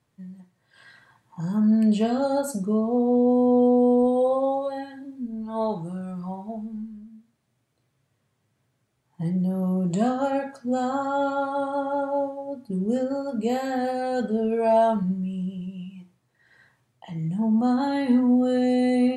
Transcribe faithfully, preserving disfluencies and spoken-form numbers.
I'm just going over home. I know dark clouds will gather round me. I know my way